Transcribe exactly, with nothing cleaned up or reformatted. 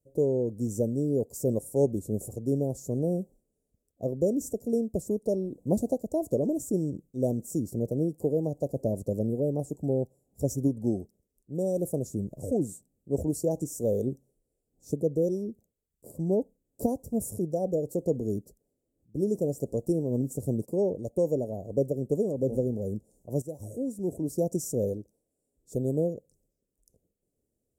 או גזעני או קסנופובי שמפחדים מהשונה, הרבה מסתכלים פשוט על מה שאתה כתבת, לא מנסים להמציא. זאת אומרת, אני קורא מה אתה כתבת ואני רואה משהו כמו חסידות גור. מאה אלף אנשים, אחוז מאוכלוסיית ישראל, שגדל כמו קט מפחידה בארצות הברית, בלי להיכנס לפרטים, אני ממליץ לכם לקרוא, לטוב ולרע, הרבה דברים טובים, הרבה דברים רעים, אבל זה אחוז מאוכלוסיית ישראל, שאני אומר,